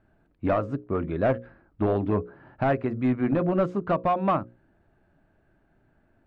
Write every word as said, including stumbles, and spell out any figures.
Yazlık bölgeler doldu. Herkes birbirine bu nasıl kapanma?